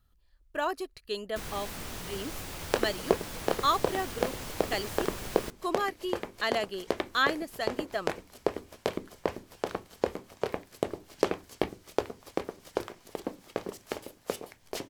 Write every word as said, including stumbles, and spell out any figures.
project Kingdom of dreams మరియు Apra group కలిసి కుమార్ కి అలాగే ఆయన సంగీతం